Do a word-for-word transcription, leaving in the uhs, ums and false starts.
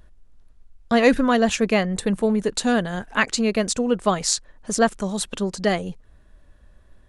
I open my letter again to inform you that Turner, acting against all advice, has left the hospital today.